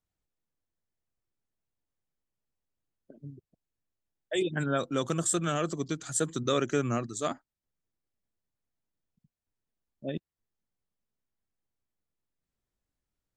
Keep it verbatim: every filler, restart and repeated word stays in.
اي احنا لو لو كنا خسرنا النهارده كنت انت حسبت الدوري كده النهارده صح؟ اي.